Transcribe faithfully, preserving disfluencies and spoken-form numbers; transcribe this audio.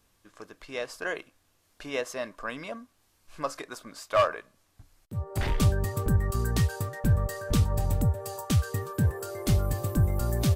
for the P S three. P S N Premium? Let's get this one started.